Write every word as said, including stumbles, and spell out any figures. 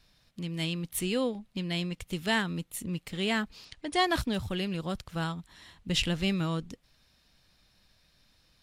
נמנעים מציור, נמנעים מכתיבה, מקריאה, ואת זה אנחנו יכולים לראות כבר בשלבים מאוד